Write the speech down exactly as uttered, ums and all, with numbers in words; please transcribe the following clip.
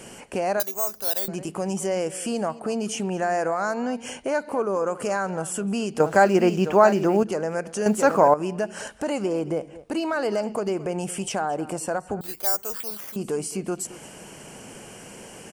che era rivolto a redditi con I S E E fino a quindicimila euro annui e a coloro che hanno subito cali reddituali dovuti all'emergenza Covid, prevede prima l'elenco dei beneficiari che sarà pubblicato sul sito istituzionale